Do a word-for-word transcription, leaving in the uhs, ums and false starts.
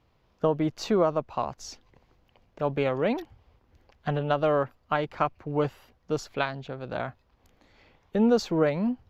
there'll be two other parts. There'll be a ring and another eye cup with this flange over there. In this ring,